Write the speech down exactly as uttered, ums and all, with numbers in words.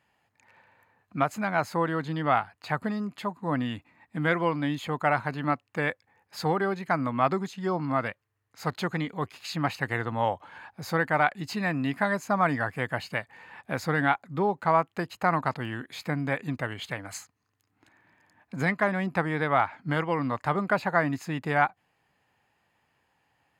松永総領事には着任直後にメルボルンの印象から始まって総領事館の窓口業務まで率直にお聞きしましたけれども、それからいちねんにかげつ余りが経過して、それがどう変わってきたのかという視点でインタビューしています。前回のインタビューではメルボルンの多文化社会についてや